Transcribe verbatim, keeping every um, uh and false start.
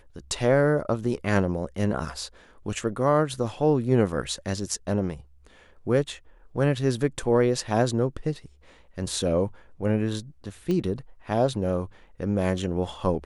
the terror of the animal in us, which regards the whole universe as its enemy, which, when it is victorious, has no pity, and so, when it is defeated, has no imaginable hope